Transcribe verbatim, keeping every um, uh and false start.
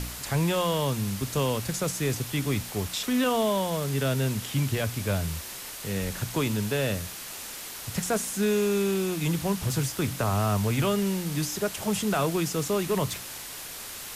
작년부터 텍사스에서 뛰고 있고 칠 년이라는 긴 계약 기간 예, 갖고 있는데 텍사스 유니폼을 벗을 수도 있다. 뭐 이런 뉴스가 조금씩 나오고 있어서 이건 어떻게